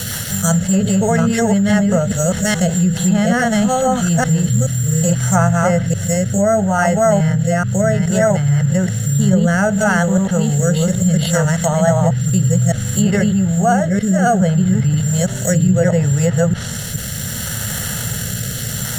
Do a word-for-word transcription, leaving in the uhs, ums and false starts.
I'm hating for you remember that you cannot hold a prophet or a wise man or a girl man. He allowed people to worship him and fall at his feet. Either he was willing to be or he was a rhythm.